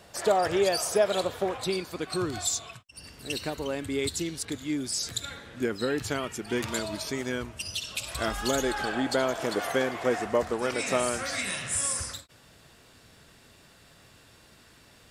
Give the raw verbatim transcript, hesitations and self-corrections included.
Start, he has seven of the fourteen for the Cruise. I think a couple of N B A teams could use. Yeah, very talented big man. We've seen him. Athletic, can rebound, can defend, plays above the rim at times.